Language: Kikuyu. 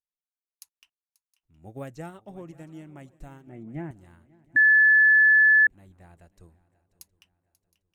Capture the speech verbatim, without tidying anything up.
Mũgwanja ũhũrithanie maita na inyanya na ithathatũ.